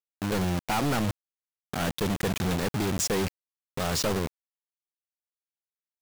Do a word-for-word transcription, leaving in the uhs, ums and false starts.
gần tám năm à, trên kênh truyền hình ép bê en xê, và sau